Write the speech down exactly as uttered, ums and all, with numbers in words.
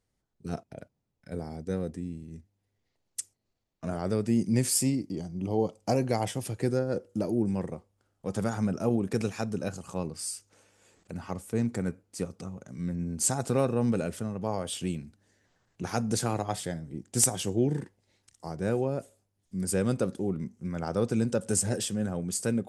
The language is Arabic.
لا، العداوة دي، انا العداوة دي نفسي يعني اللي هو ارجع اشوفها كده لاول مرة، واتابعها من الاول كده لحد الاخر خالص. يعني حرفيا كانت يعتبر من ساعة رويال رامبل ألفين وأربعة وعشرين لحد شهر عشرة، يعني تسع شهور عداوة. زي ما انت بتقول، من العداوات اللي انت بتزهقش منها ومستني